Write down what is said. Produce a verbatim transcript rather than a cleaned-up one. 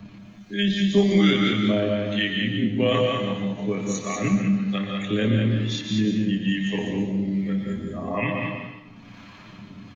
Ich fummel mein Gegenüber kurz an, dann klemme ich mir die Lieferung mit dem Arm.